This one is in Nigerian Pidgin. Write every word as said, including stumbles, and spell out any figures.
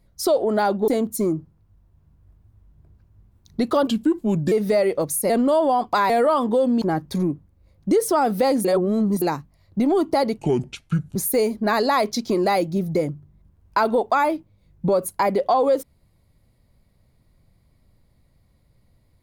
so una go same thing. The country people dey very upset. Dem no wan buy. Dem run go meet na true. This one vex the woman. The moon tell the country people say na lie chicken lie give them. I go buy, but I dey always